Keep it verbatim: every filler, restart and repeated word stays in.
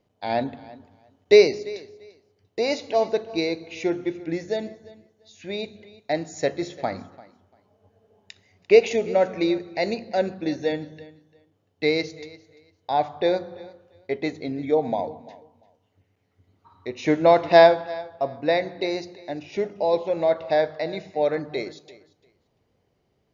And taste. Taste of the cake should be pleasant, sweet and satisfying. Cake should not leave any unpleasant taste after it is in your mouth. It should not have a bland taste and should also not have any foreign taste.